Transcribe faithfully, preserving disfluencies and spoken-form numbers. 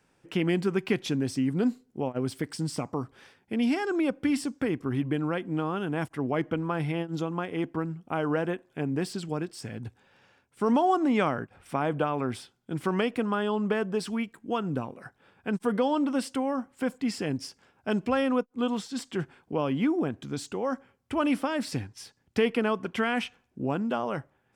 came into the kitchen this evening while I was fixing supper, and he handed me a piece of paper he'd been writing on, and after wiping my hands on my apron, I read it, and this is what it said. For mowing the yard, five dollars, and for making my own bed this week, one dollar, and for going to the store, fifty cents, and playing with little sister while you went to the store, twenty-five cents, taking out the trash, one dollar.